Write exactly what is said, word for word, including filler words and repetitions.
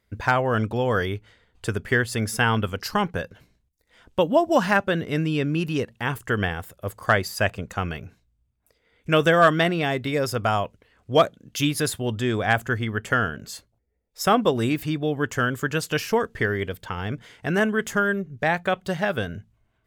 power and glory to the piercing sound of a trumpet. But what will happen in the immediate aftermath of Christ's second coming? You know, there are many ideas about what Jesus will do after he returns. Some believe he will return for just a short period of time and then return back up to heaven.